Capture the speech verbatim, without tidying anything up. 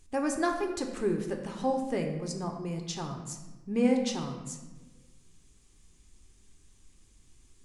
There was nothing to prove that the whole thing was not mere chance. Mere chance.